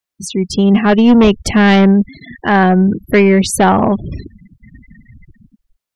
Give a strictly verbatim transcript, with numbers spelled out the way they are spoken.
this routine? How do you make time um, for yourself?